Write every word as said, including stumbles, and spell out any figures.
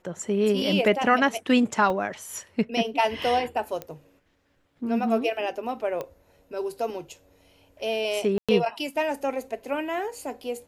Sí, en Sí, esta me Petronas me Twin Towers. me encantó esta foto. No me acuerdo Ujú. quién me la tomó, pero me gustó mucho. Eh, Sí, digo, aquí están las Torres Petronas, aquí